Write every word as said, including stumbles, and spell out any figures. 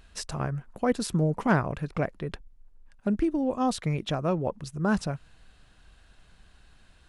This time quite a small crowd had collected, and people were asking each other what was the matter.